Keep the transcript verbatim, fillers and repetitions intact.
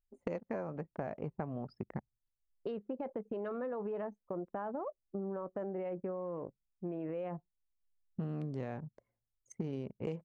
cerca de donde está esa música. Y fíjate, si no me lo hubieras contado, no tendría yo ni idea. Mm, ya, sí, es